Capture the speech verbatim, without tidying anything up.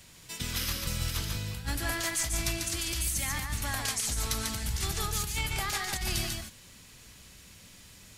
Quando a gente se apaixona, tudo fica